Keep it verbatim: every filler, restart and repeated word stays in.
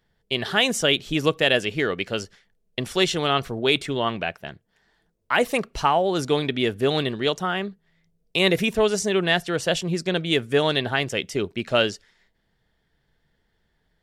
In hindsight, he's looked at as a hero because inflation went on for way too long back then. I think Powell is going to be a villain in real time, and if he throws us into a nasty recession, he's going to be a villain in hindsight too, because